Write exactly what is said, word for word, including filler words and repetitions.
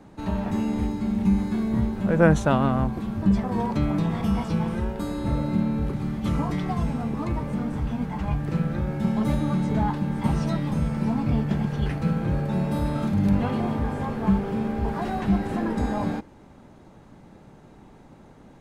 ありがとうございました。